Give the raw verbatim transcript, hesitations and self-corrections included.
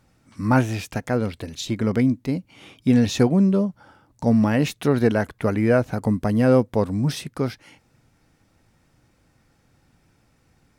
más destacados del siglo veinte y en el segundo con maestros de la actualidad acompañado por músicos